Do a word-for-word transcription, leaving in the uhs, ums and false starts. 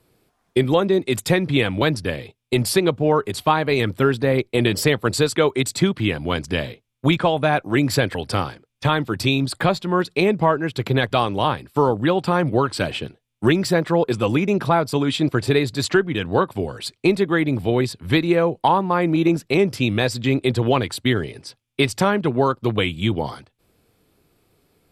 In London, it's ten p.m. Wednesday. In Singapore, it's five a.m. Thursday. And in San Francisco, it's two p.m. Wednesday. We call that Ring Central Time. Time for teams, customers, and partners to connect online for a real-time work session. Ring Central is the leading cloud solution for today's distributed workforce, integrating voice, video, online meetings, and team messaging into one experience. It's time to work the way you want.